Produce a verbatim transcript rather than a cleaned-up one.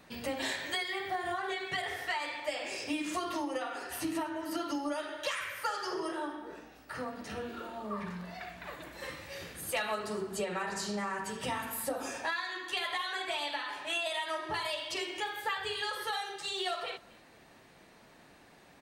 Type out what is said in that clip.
Delle parole perfette. Il futuro si fa muso duro, cazzo duro contro il muro. Siamo tutti emarginati, cazzo. Anche Adamo ed Eva erano parecchio incazzati, lo so anch'io che...